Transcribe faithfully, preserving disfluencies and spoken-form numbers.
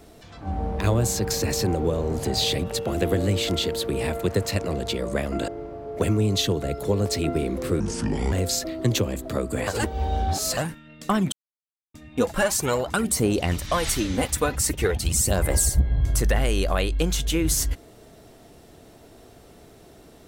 Our success in the world is shaped by the relationships we have with the technology around it. When we ensure their quality, we improve lives and drive progress. Hello, sir. I'm your personal O T and I T network security service. Today, I introduce